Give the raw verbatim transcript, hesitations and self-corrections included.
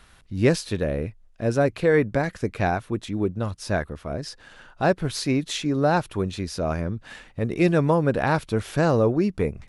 Yesterday, as I carried back the calf which you would not sacrifice, I perceived she laughed when she saw him, and in a moment after fell a-weeping.